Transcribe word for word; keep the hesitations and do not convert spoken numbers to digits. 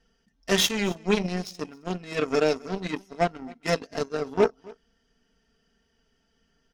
Acu yewwin inselmen irebraben yeffɣen mgal adabu